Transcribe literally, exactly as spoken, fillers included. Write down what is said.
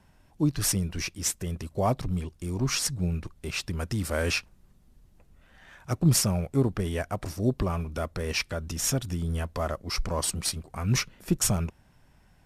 oitocentos e setenta e quatro mil euros, segundo estimativas. A Comissão Europeia aprovou o plano da pesca de sardinha para os próximos cinco anos, fixando